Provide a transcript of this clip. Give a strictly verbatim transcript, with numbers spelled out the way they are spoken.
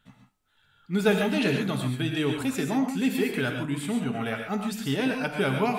Nous avions déjà vu dans une vidéo précédente l'effet que la pollution durant l'ère industrielle a pu avoir